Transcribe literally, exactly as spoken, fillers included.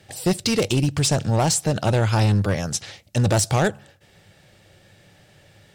fifty to eighty percent less than other high-end brands. And the best part?